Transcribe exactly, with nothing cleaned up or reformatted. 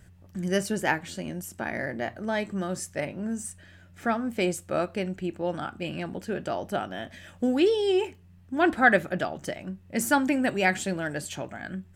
This was actually inspired, like most things, from Facebook and people not being able to adult on it. We, one part of adulting is something that we actually learned as children.